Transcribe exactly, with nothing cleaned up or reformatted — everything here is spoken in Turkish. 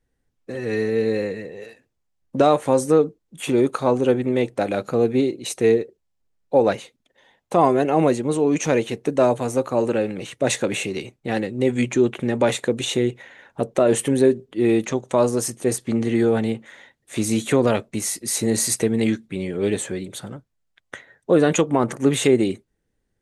Ee, Daha fazla kiloyu kaldırabilmekle alakalı bir işte olay. Tamamen amacımız o üç harekette daha fazla kaldırabilmek. Başka bir şey değil. Yani ne vücut ne başka bir şey. Hatta üstümüze e, çok fazla stres bindiriyor. Hani fiziki olarak bir sinir sistemine yük biniyor. Öyle söyleyeyim sana. O yüzden çok mantıklı bir şey değil.